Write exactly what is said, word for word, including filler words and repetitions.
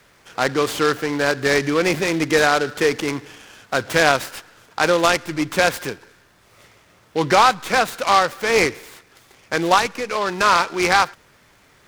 I'd go surfing that day, do anything to get out of taking a test. I don't like to be tested. Well, God tests our faith. And like it or not, we have